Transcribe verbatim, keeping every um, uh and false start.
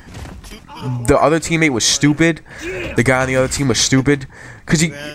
The other teammate was stupid. The guy on the other team was stupid. Because he...